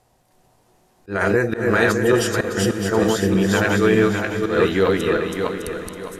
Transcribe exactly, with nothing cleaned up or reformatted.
La red de maestros es un seminario de yo y yo.